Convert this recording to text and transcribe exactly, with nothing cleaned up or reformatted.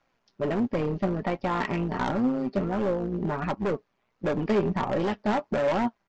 mình đóng tiền xong người ta cho ăn ở trong đó luôn mà không được đụng tới điện thoại laptop đồ á,